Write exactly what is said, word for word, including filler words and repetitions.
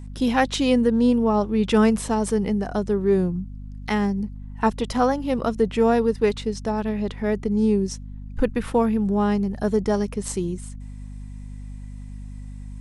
Kihachi in the meanwhile rejoined Sazan in the other room, and, after telling him of the joy with which his daughter had heard the news, put before him wine and other delicacies.